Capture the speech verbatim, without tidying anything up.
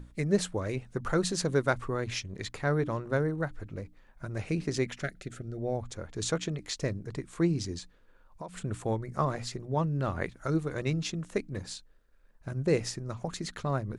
In this way, the process of evaporation is carried on very rapidly, and the heat is extracted from the water to such an extent that it freezes, often forming ice in one night over an inch in thickness, and this in the hottest climate